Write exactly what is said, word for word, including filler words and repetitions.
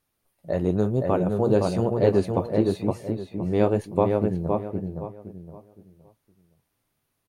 Elle est nommée par la Fondation Aide Sportive Suisse en meilleur espoir féminin.